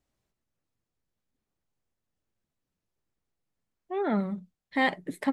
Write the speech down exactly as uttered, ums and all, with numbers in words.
Ha. Ha,